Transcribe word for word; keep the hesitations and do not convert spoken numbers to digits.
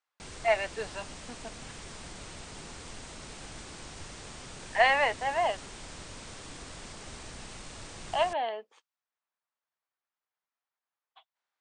Evet, üzüm. Evet, evet. Evet.